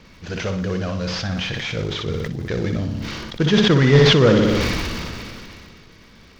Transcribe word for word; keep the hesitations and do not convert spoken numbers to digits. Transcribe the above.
the drum going on as sound check shows were, were going on. But just to reiterate,